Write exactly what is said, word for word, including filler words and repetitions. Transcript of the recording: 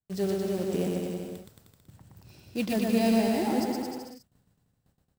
जरूरत होती है। ये ढक गया है।